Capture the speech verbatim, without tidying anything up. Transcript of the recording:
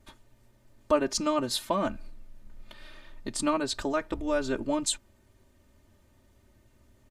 but it's not as fun. It's not as collectible as it once